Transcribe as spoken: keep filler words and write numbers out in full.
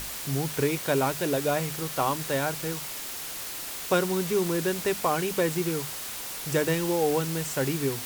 मूं टे कलाक लॻाए हिकिड़ो तामु तयारु कयो, पर मुंहिंजी उमेदुनि ते पाणी पइजी वियो जॾहिं उहो ओवन में सड़ी वियो।